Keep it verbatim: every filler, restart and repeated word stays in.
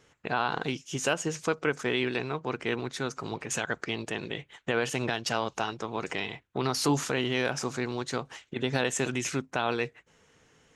Ah, y quizás eso fue preferible, ¿no? Porque muchos como que se arrepienten de, de haberse enganchado tanto, porque uno sufre, llega a sufrir mucho y deja de ser disfrutable.